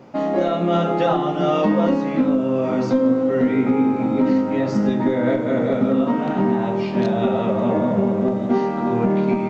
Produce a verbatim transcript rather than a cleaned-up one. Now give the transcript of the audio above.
The Madonna was yours for free. Yes, the girl on a half shell could keep